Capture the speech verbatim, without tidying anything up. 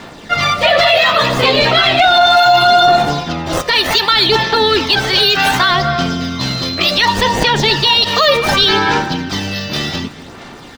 Пускай зима лютует злится, придется все же ей уйти.